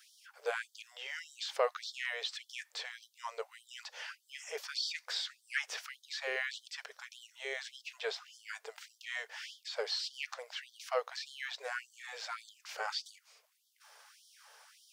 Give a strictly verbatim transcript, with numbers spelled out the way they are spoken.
that the news focus areas to get to the one that we want. If there's six or eight focus areas you typically don't use, you can just hide them from you. So cycling through the focus areas now is a lot faster.